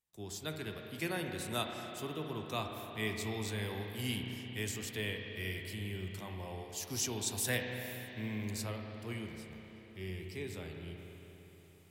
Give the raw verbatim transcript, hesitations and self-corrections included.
こうしなければいけないんですが、それどころか、えー、増税を言い、えー、そして、えー、金融緩和を縮小させ、うんさというですね、えー、経済に